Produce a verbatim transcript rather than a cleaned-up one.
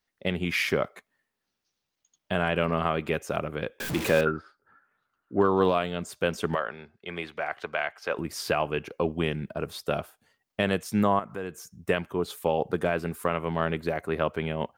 and he's shook. And I don't know how he gets out of it because we're relying on Spencer Martin in these back-to-backs to at least salvage a win out of stuff. And it's not that it's Demko's fault. The guys in front of him aren't exactly helping out.